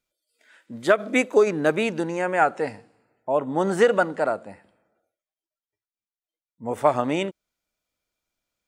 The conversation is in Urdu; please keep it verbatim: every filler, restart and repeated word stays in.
جب بھی کوئی نبی دنیا میں آتے ہیں اور منذر بن کر آتے ہیں، مفہمین